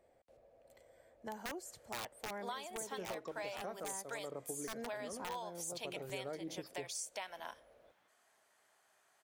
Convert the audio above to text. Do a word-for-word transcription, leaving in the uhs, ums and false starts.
The host platform Lions is hunt their prey with sprints, whereas wolves take advantage of their stamina.